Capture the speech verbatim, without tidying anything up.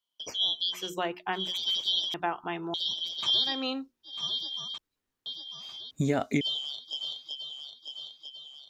This is like, I'm just about my more, you know what I mean? Yeah, it,